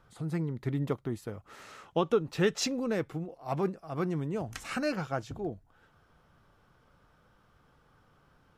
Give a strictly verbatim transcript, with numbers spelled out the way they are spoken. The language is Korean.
선생님 드린 적도 있어요. 어떤 제 친구네 부모 아버, 아버님은요 산에 가가지고